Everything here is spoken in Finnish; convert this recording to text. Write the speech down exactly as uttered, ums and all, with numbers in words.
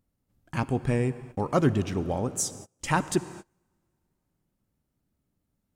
Apple Pay, or other digital wallets, tap to